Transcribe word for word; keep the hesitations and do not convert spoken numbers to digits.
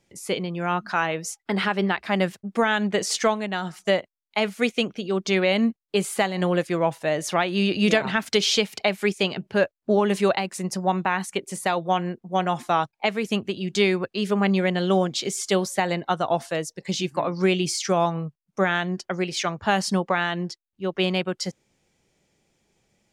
sitting in your archives and having that kind of brand that's strong enough that everything that you're doing is selling all of your offers, right? You you yeah. don't have to shift everything and put all of your eggs into one basket to sell one one offer. Everything that you do, even when you're in a launch, is still selling other offers because you've got a really strong brand, a really strong personal brand. You're being able to